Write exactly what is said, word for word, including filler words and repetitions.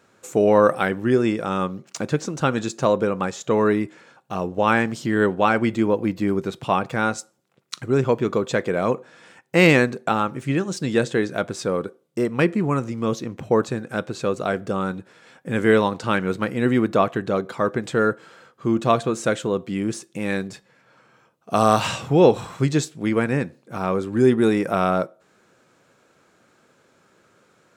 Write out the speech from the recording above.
For I really, um, I took some time to just tell a bit of my story, uh, why I'm here, why we do what we do with this podcast. I really hope you'll go check it out. And um, if you didn't listen to yesterday's episode, it might be one of the most important episodes I've done in a very long time. It was my interview with Doctor Doug Carpenter, who talks about sexual abuse. And uh, whoa, we just, we went in. Uh, it was really, really... Uh,